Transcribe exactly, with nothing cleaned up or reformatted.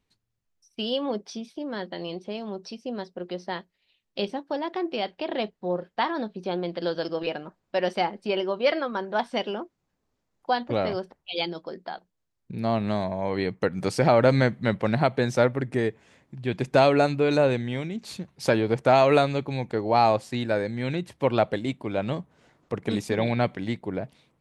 Sí, muchísimas, Dani, en serio, muchísimas, porque, o sea, esa fue la cantidad que reportaron oficialmente los del gobierno. Pero, o sea, si el gobierno mandó a hacerlo, ¿cuántos te Claro. gusta que hayan ocultado? No, no, obvio. Pero entonces ahora me, me pones a pensar porque yo te estaba hablando de la de Múnich. O sea, yo te estaba hablando como que, wow, sí, la de Múnich por la película, ¿no? Porque le hicieron Ujú. una película.